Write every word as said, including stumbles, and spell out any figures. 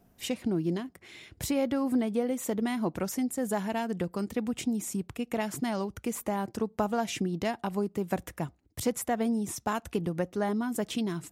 Všechno jinak přijedou v neděli sedmého prosince zahrát do kontribuční sýpky krásné loutky z teátru Pavla Šmída a Vojty Vrtka. Představení Zpátky do Betléma začíná v